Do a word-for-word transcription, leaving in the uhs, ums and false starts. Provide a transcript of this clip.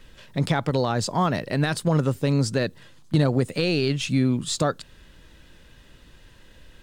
and capitalize on it. And that's one of the things that, you know, with age, you start